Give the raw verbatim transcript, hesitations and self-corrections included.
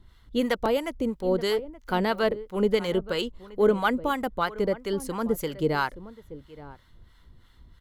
இந்தப் பயணத்தின் போது, கணவர் புனித நெருப்பை ஒரு மண்பாண்ட பாத்திரத்தில் சுமந்து செல்கிறார்.